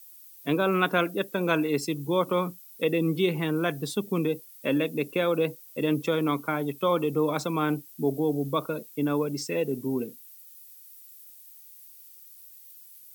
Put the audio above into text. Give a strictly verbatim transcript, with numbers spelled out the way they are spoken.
e ngal natal ƴettangal e site goto eɗen jiya hen ladde sukkunde e leɗɗe kewɗe eɗen coyno kaaje towɗe dow asaman mo goobu baka ina waɗi seeɗa duule